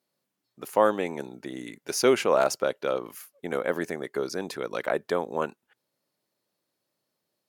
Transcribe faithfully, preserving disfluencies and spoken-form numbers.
the farming and the the social aspect of, you know, everything that goes into it. Like, I don't want